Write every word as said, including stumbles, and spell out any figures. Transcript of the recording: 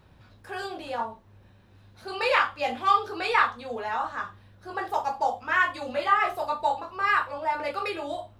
ครึ่งเดียวคือไม่อยากเปลี่ยนห้องคือไม่อยากอยู่แล้วค่ะคือมันสกปรกมากอยู่ไม่ได้สกปรกมากๆโรงแรมอะไรก็ไม่รู้